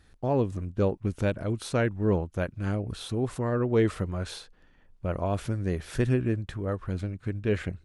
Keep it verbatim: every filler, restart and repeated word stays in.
All of them dealt with that outside world that now was so far away from us, but often they fitted into our present condition.